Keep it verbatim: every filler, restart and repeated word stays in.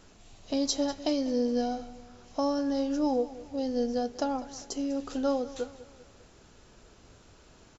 H is the only room with the door still closed.